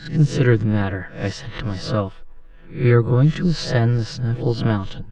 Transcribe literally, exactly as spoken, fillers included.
Consider the matter, I said to myself. We are going to ascend the Sniffles Mountain.